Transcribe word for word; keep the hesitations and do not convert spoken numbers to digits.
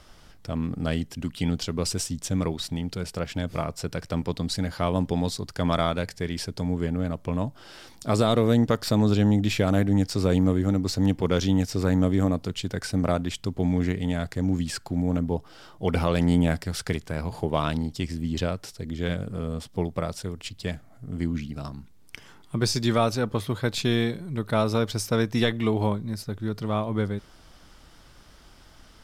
tam najít dutinu třeba se sícem rousným, to je strašné práce, tak tam potom si nechávám pomoc od kamaráda, který se tomu věnuje naplno. A zároveň pak samozřejmě, když já najdu něco zajímavého nebo se mně podaří něco zajímavého natočit, tak jsem rád, když to pomůže i nějakému výzkumu nebo odhalení nějakého skrytého chování těch zvířat, takže spolupráce určitě využívám. Aby si diváci a posluchači dokázali představit, jak dlouho něco takového trvá objevit.